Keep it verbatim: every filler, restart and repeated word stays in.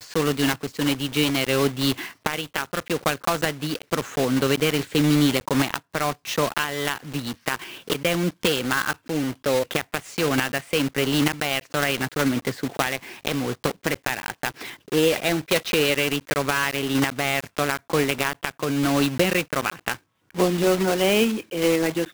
solo di una questione di genere o di parità, proprio qualcosa di profondo, vedere il femminile come approccio alla vita, ed è un tema appunto che appassiona da sempre Lina Bertola e naturalmente sul quale è molto preparata. E è un piacere ritrovare Lina Bertola collegata con noi, ben ritrovata. Buongiorno a lei e radio